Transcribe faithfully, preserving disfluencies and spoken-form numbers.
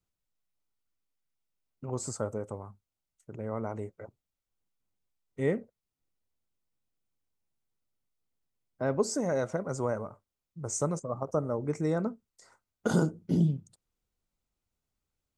بص صيدلية طبعا، اللي يعلى عليه فاهم. ايه. آه، بص هي فاهم اذواق بقى. بس انا صراحة لو جيت لي انا